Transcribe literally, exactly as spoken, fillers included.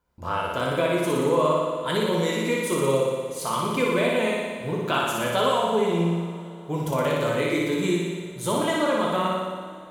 भारतांत गाडी चलोवप आनी अमेरिकेंत चलोवप सामकें वेगळें म्हूण कांचवेतालों हांव पयलीं, पूण थोडे धडे घेतकीर जमलें मरे म्हाका.